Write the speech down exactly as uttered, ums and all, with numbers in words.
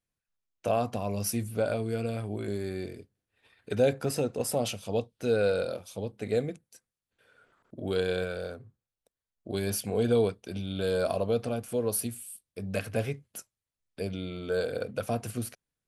قطعت على رصيف بقى ويا لهوي، ايديا اتكسرت اصلا عشان خبطت، خبطت جامد. و واسمه ايه دوت، العربية طلعت فوق الرصيف اتدغدغت. ال... دفعت فلوس